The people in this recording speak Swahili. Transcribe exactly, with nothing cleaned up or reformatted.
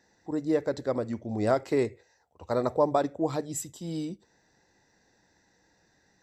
kurejea katika majukumu yake kutokana na kwamba alikuwa hajisikii.